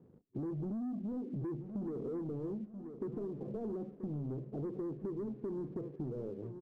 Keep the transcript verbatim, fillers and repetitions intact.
L'église de style romain est en croix latine avec un chevet semi-circulaire.